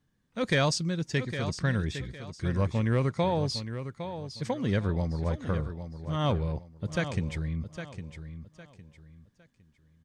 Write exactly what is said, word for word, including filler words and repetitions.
Okay, I'll submit a ticket okay, for I'll the printer issue. Okay, Good printer luck issue. on your other calls. On your other calls. If only everyone were like her. Oh well, a tech can dream. A tech can dream. A tech can dream. A tech can dream.